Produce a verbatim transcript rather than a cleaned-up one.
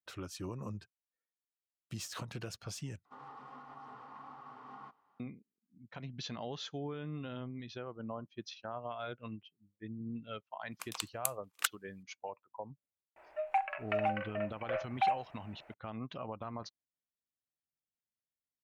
Gratulation. Und wie konnte das passieren? Kann ich ein bisschen ausholen. Ich selber bin neunundvierzig Jahre alt und bin vor einundvierzig Jahren zu dem Sport gekommen. Und da war der für mich auch noch nicht bekannt, aber damals